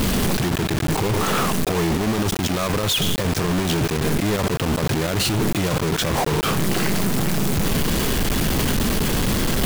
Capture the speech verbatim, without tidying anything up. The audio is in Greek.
Τρίτο τυπικό, ο ηγούμενος της λάβρας ενθρονίζεται ή από τον Πατριάρχη ή από εξαρχότου.